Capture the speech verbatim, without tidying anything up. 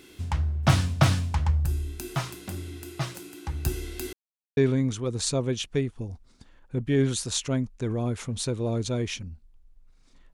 Dealings with a savage people abuse the strength derived from civilization.